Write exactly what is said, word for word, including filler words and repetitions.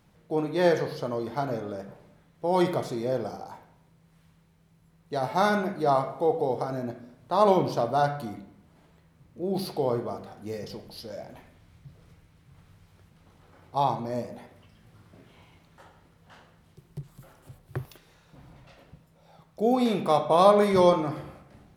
kun Jeesus sanoi hänelle, poikasi elää. Ja hän ja koko hänen talonsa väki uskoivat Jeesukseen. Aamen. Kuinka paljon